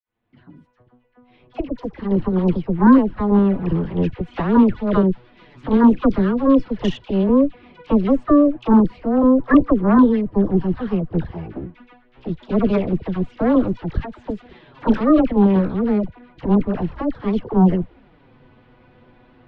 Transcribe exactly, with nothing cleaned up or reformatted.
Hier gibt es keine vermeintliche Wunderkammer oder eine Spezialmethode, sondern es geht darum zu verstehen, wie Wissen, Emotionen und Gewohnheiten unser Verhalten prägen. Ich gebe dir Inspiration aus der Praxis und Einblick in meine Arbeit, damit du erfolgreich umsetzt.